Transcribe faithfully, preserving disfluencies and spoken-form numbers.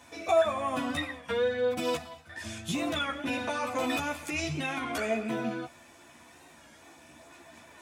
Oh, you knock me off of my feet now, baby.